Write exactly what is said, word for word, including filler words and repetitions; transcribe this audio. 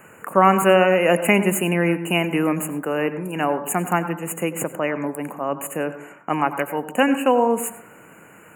Carranza, a change of scenery can do him some good. You know, sometimes it just takes a player moving clubs to unlock their full potentials.